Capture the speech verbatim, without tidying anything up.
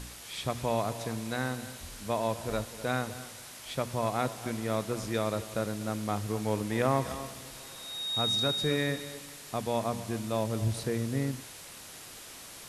shafoatindən və axirətdə şəfaət, dünyada ziyarətlərindən məhrum olmayaq. Hazreti Əbu Abdullah el-Hüseynin